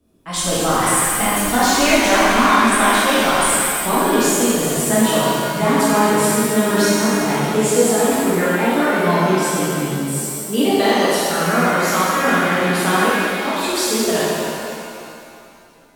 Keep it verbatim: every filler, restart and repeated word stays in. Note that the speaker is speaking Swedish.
Weight loss. That's plushcare.com slash weight loss. Quality sleep is essential. That's why the Sleep Number Smart Bed is designed for your ever-evolving sleep needs. Need a bed that's firmer or softer on your inner side? Helps you sleep at a